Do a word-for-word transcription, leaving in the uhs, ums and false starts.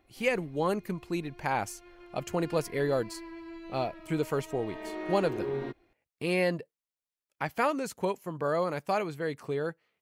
He had one completed pass of twenty plus air yards uh, through the first four weeks. One of them. And I found this quote from Burrow, and I thought it was very clear.